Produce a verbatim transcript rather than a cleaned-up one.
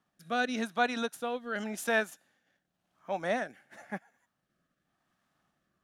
His buddy, his buddy looks over him and he says, oh man,